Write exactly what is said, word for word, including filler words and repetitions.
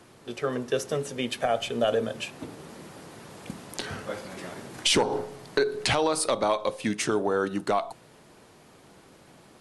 Determine distance of each patch in that image. Sure. Uh, tell us about a future where you've got